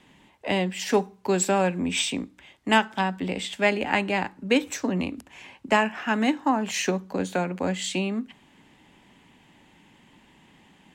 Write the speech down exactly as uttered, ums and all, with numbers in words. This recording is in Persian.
شکرگزار میشیم، نه قبلش. ولی اگر بتونیم در همه حال شکرگزار باشیم،